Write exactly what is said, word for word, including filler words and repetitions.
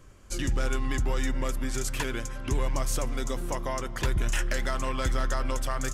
You better than me, boy, you must be just kidding. Do it myself, nigga, fuck all the clicking. Ain't got no legs, I got no time to